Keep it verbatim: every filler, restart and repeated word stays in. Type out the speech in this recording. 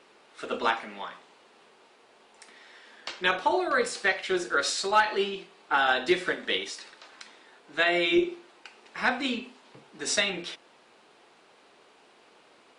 for the black and white. Now, Polaroid spectras are a slightly uh, different beast. They have the, the same